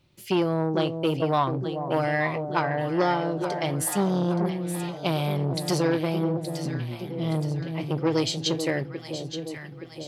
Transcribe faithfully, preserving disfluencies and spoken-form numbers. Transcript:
feel like they belong or are loved and seen and deserving. And I think relationships are